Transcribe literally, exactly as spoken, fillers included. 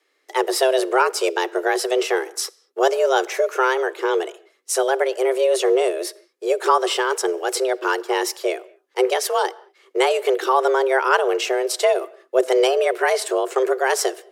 The episode is brought to you by Progressive Insurance. Whether you love true crime or comedy, celebrity interviews or news, you call the shots on what's in your podcast queue. And guess what? Now you can call them on your auto insurance too with the Name Your Price tool from Progressive.